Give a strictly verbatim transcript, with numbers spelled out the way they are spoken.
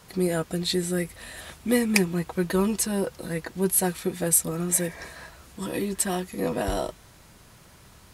me up, and she's like, "Man, man, like we're going to like Woodstock Fruit Festival," and I was like, "What are you talking about?"